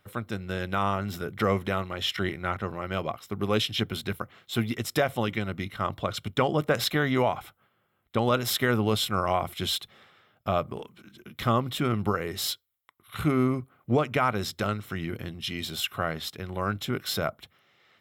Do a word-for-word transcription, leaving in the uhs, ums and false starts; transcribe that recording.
different than the nons that drove down my street and knocked over my mailbox. The relationship is different. So it's definitely going to be complex, but don't let that scare you off. Don't let it scare the listener off. Just uh, come to embrace who, what God has done for you in Jesus Christ, and learn to accept